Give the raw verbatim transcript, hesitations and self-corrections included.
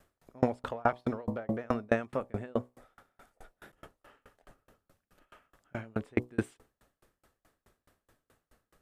almost collapsed and rolled back down the damn fucking hill. Alright, I'm gonna take this